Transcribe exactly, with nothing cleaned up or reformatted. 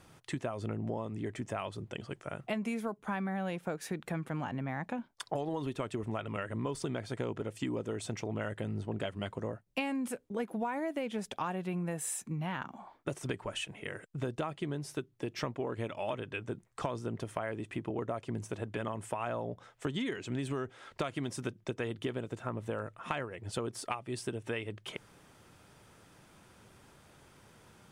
two thousand one, the year two thousand, things like that. And these were primarily folks who'd come from Latin America? All the ones we talked to were from Latin America, mostly Mexico, but a few other Central Americans, one guy from Ecuador. And, like, why are they just auditing this now? That's the big question here. The documents that the Trump org had audited that caused them to fire these people were documents that had been on file for years. I mean, these were documents that, that they had given at the time of their hiring. So it's obvious that if they had